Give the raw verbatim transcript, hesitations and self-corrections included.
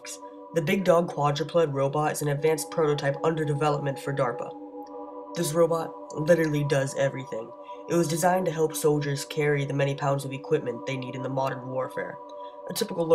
The Big Dog Quadruped robot is an advanced prototype under development for DARPA. This robot literally does everything. It was designed to help soldiers carry the many pounds of equipment they need in the modern warfare. A typical